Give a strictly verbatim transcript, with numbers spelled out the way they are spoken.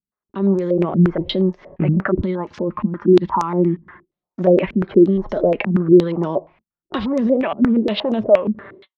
I'm really not a musician. Mm-hmm. Like, I can play like four chords on the guitar and write a few tunes, but like I'm really not I'm really not a musician at all.